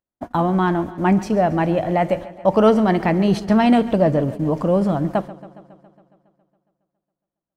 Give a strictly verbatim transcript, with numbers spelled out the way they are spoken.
అవమానం మంచిగా మరి లేకపోతే ఒకరోజు మనకు అన్నీ ఇష్టమైనట్టుగా జరుగుతుంది, ఒకరోజు అంత